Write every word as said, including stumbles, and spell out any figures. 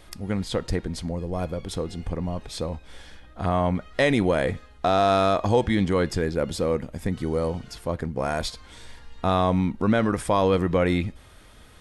we're going to start taping some more of the live episodes and put them up. So um, anyway, I uh, hope you enjoyed today's episode. I think you will. It's a fucking blast. Um, remember to follow everybody